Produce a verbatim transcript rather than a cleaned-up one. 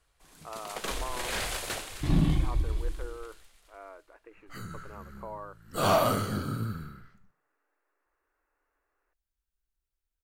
Uh, her mom out there with her. Uh, I think she was just flipping out of the car.